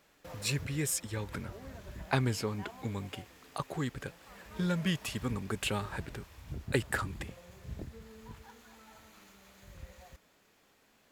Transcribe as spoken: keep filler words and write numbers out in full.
G P S ꯌꯥꯎꯗꯅ Amazon ꯎꯃꯪꯒꯤ ꯑꯀꯣꯏꯕꯗ ꯂꯝꯕꯤ ꯊꯤꯕ ꯉꯝꯒꯗ꯭ꯔꯥ ꯍꯥꯏꯕꯗꯨ ꯑꯩ ꯈꯪꯗꯦ꯫